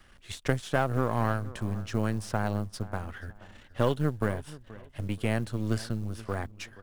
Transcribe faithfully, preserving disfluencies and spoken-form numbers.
She stretched out her arm to enjoin silence about her, held her breath, and began to listen with rapture.